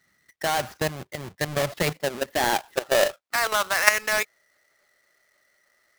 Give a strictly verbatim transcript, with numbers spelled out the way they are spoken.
God's been, been most faithful with that for her. I love that. I know